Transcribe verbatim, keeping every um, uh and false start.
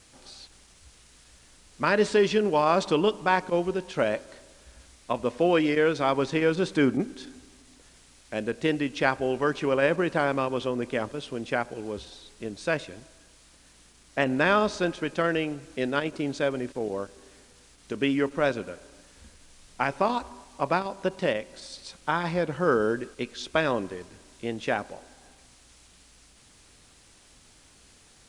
My decision was to look back over the trek of the four years I was here as a student and attended chapel virtually every time I was on the campus when chapel was in session. And now, since returning in nineteen seventy-four to be your president, I thought about the texts I had heard expounded in chapel.